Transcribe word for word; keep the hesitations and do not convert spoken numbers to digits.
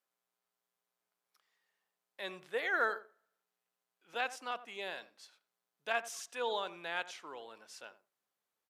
And there, that's not the end. That's still unnatural in a sense.